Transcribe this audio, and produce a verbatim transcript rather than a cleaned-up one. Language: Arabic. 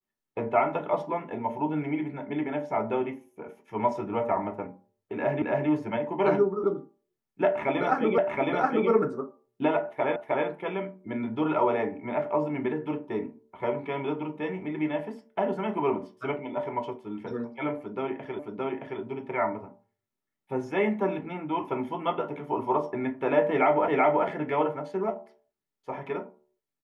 انت عندك اصلا المفروض ان مين اللي بيتنا- مين اللي بينافس على الدوري في في مصر دلوقتي عامه؟ الاهلي الاهلي والزمالك اهلي وبيراميدز. وبيراميدز. لا خلينا ده اهلي نتكلم وبيراميدز. خلينا ده اهلي نتكلم وبيراميدز بقى. لا لا خلينا خلينا نتكلم من الدور الاولاني، من اخر قصدي من بدايه الدور الثاني. خلينا نتكلم من بدايه الدور الثاني، مين اللي بينافس؟ اهلي والزمالك وبيراميدز. سيبك من اخر ماتشات اللي فاتت، تمام. نتكلم في الدوري اخر في الدوري اخر الدور الثاني عامه. فازاي انت الاثنين دول؟ فالمفروض مبدا تكافؤ الفرص ان الثلاثه يلعبوا يلعبوا اخر جوله في نفس الوقت، صح كده؟